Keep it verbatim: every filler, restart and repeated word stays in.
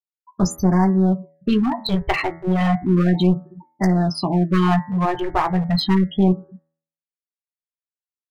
أستراليا يواجه تحديات، يواجه صعوبات، يواجه بعض المشاكل،